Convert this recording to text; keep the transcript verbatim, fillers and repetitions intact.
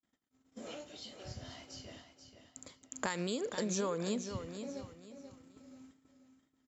камин jony